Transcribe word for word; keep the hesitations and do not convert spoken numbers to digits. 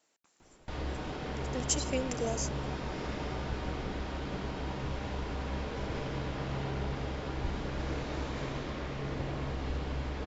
включить фильм глаз